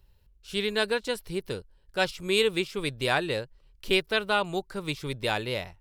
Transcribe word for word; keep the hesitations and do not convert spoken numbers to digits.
श्रीनगर च स्थित कश्मीर विश्व-विद्यालय खेतर दा मुक्ख विश्व-विद्यालय ऐ।